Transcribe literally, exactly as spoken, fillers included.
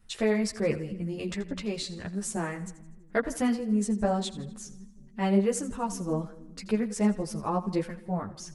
which varies greatly in the interpretation of the signs representing these embellishments, and it is impossible to give examples of all the different forms.